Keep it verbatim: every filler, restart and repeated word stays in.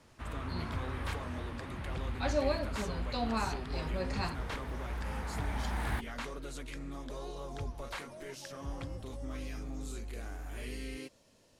而且我有可能动画也会看。